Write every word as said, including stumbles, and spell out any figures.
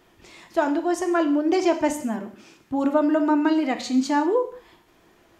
so అందుకోసం వాళ్ళు ముందే చెప్పేస్తున్నారు, పూర్వంలో మమ్మల్ని రక్షించావు,